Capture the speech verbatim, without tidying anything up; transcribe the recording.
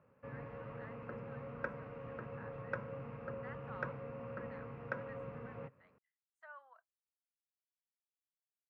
That's all for now. So this is the Mermaid thing. So